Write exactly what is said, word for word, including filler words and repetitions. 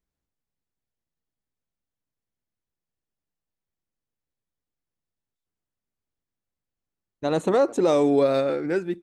انا سمعت لو آه، ناس